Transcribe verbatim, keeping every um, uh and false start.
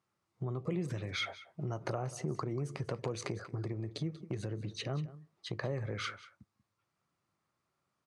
Монополіст Гриша. На трасі українських та польських мандрівників і заробітчан чекає Гриша.